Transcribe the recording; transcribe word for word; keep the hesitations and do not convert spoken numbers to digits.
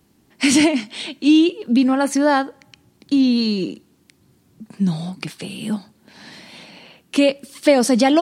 Y vino a la ciudad y... No, qué feo. Qué feo. O sea, ya lo